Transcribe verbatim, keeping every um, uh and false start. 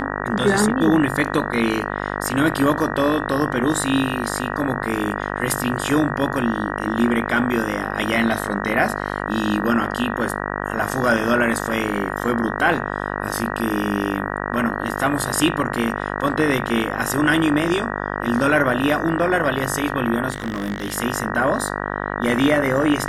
Entonces Ya, sí tuvo un efecto que, si no me equivoco, todo, todo Perú sí, sí como que restringió un poco el, el libre cambio de allá en las fronteras. Y bueno, aquí pues la fuga de dólares fue, fue brutal. Así que, bueno, estamos así porque ponte de que hace un año y medio el dólar valía, un dólar valía seis bolivianos con noventa y seis centavos y a día de hoy está